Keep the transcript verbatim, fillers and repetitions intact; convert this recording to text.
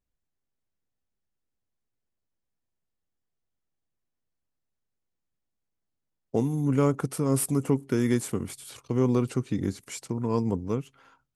Onun mülakatı aslında çok da iyi geçmemişti. Türk Hava Yolları çok iyi geçmişti. Onu almadılar.